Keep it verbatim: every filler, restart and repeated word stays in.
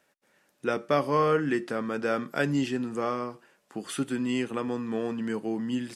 La parole est à Madame Annie Genevard, pour soutenir l'amendement numéro mille